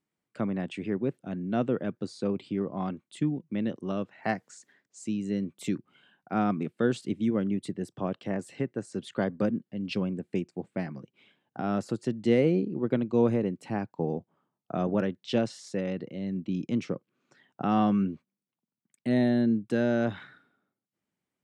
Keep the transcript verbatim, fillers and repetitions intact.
coming at you here with another episode here on Two Minute Love Hacks Season two. Um, first, if you are new to this podcast, hit the subscribe button and join the faithful family. Uh, so today, we're going to go ahead and tackle uh, what I just said in the intro. Um, and uh,